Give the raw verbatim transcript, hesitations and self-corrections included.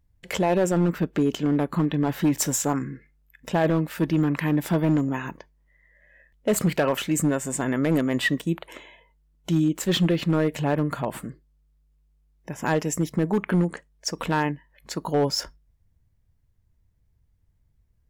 Kleidersammlung für Bethel und da kommt immer viel zusammen. Kleidung, für die man keine Verwendung mehr hat. Lässt mich darauf schließen, dass es eine Menge Menschen gibt, die zwischendurch neue Kleidung kaufen. Das Alte ist nicht mehr gut genug, zu klein, zu groß.